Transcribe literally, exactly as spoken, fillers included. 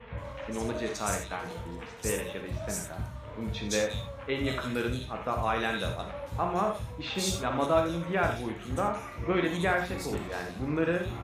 Şimdi onda cesaretler isteyerek ya da istemeden. Bunun içinde en yakınların, hatta ailen de var. Ama işin, yani madalyonun diğer boyutunda böyle bir gerçek oldu yani. Bunları